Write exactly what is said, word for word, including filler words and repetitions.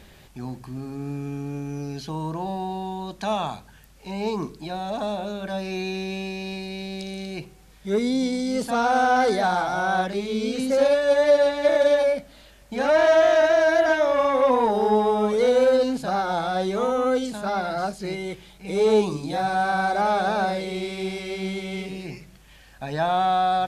よく揃った縁やらえゆいさやりせやらおえんさよいさせ縁やらえあや